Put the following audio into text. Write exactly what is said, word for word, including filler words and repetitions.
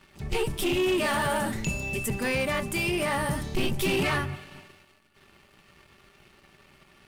Pick Kia, it's a great idea. Pick Kia.